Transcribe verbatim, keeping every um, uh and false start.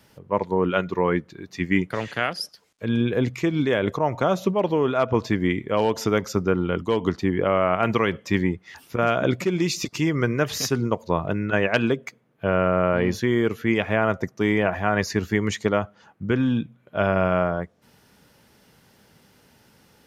برضو الاندرويد تي في كروم كاست الكل يعني الكروم كاست وبرضو الابل تي في او اقصد اقصد الجوجل تي في اندرويد تي في. فالكل يشتكي من نفس النقطه انه يعلق آه يصير في احيانا تقطيع احيانا يصير في مشكله بال آه